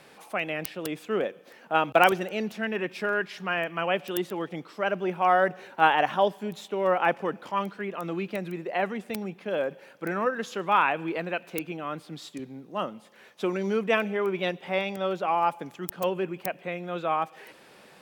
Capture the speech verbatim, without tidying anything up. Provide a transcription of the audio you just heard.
financially through it. Um, but I was an intern at a church. My, my wife, Jaleesa, worked incredibly hard uh, at a health food store. I poured concrete on the weekends. We did everything we could. But in order to survive, we ended up taking on some student loans. So when we moved down here, we began paying those off. And through COVID, we kept paying those off.